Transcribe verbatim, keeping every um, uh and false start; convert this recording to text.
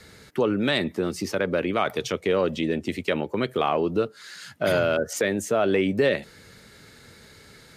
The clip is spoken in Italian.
attualmente non si sarebbe arrivati a ciò che oggi identifichiamo come cloud eh, senza le idee